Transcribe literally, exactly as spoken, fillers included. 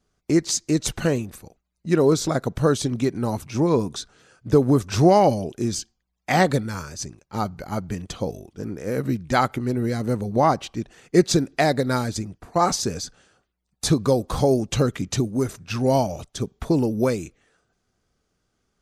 it's it's painful. You know, it's like a person getting off drugs. The withdrawal is agonizing, I've, I've been told. And every documentary I've ever watched, it it's an agonizing process to go cold turkey, to withdraw, to pull away.